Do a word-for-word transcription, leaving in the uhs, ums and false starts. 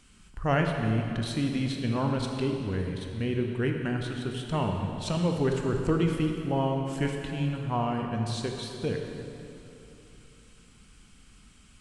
Surprised me to see these enormous gateways made of great masses of stone, some of which were thirty feet long, fifteen high, and six thick.